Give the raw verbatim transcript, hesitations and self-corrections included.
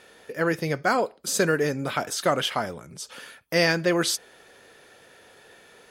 everything about centered in the Scottish Highlands. And they were